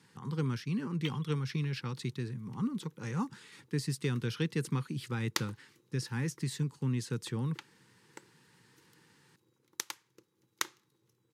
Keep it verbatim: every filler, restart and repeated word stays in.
eine andere Maschine und die andere Maschine schaut sich das eben an und sagt, ah ja, das ist der und der Schritt, jetzt mache ich weiter. Das heißt, die Synchronisation